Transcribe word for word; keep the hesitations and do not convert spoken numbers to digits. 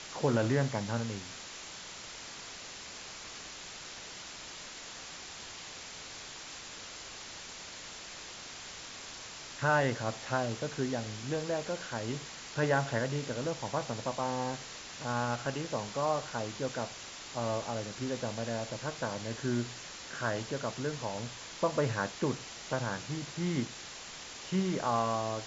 คนละเรื่องกันเท่านั้นเองใช่ครับใช่ก็คืออย่างเรื่องแรกก็ไขพยายามไขคดีเกี่ยวกับเรื่องของพระสันตะปาปาอ่าคดีที่สองก็ไขเกี่ยวกับเอ่ออะไรเนี่ยพี่ก็จำไม่ได้แล้วแต่ภาคสามเนี่ยคือไขเกี่ยวกับเรื่องของต้องไปหาจุดสถานที่ที่ที่เอ่อ